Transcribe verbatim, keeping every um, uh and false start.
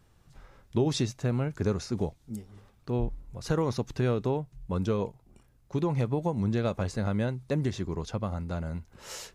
노후 시스템을 그대로 쓰고 예. 또 뭐 새로운 소프트웨어도 먼저 구동해보고 문제가 발생하면 땜질식으로 처방한다는